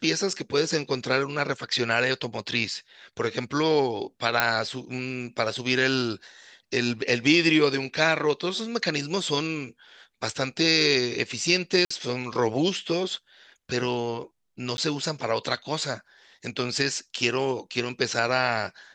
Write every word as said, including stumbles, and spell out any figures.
piezas que puedes encontrar en una refaccionaria automotriz. Por ejemplo, para, su- un- para subir el, el, el vidrio de un carro. Todos esos mecanismos son bastante eficientes, son robustos, pero no se usan para otra cosa. Entonces, quiero, quiero empezar a